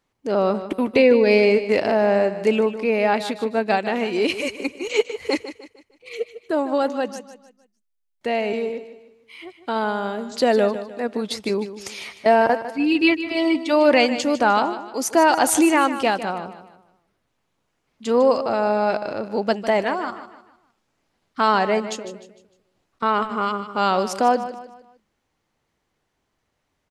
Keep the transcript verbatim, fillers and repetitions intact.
तो टूटे हुए अ, दिलों के आशिकों का गाना है ये। तो बहुत बजता है ये। हाँ चलो, मैं पूछती हूँ। थ्री इडियट में जो रेंचो था, उसका असली नाम क्या था? जो अ, वो बनता है ना। हाँ रेंचो। हाँ हाँ हाँ उसका।